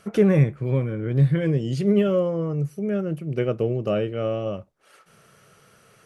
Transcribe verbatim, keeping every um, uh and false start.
하긴 해, 그거는. 왜냐면은 이십 년 후면은 좀 내가 너무 나이가